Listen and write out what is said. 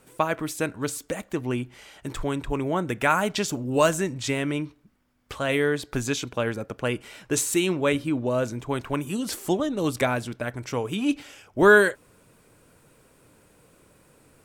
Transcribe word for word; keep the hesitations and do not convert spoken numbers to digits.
five percent respectively in twenty twenty-one. The guy just wasn't jamming players, position players at the plate the same way he was in twenty twenty. He was fooling those guys with that control. He were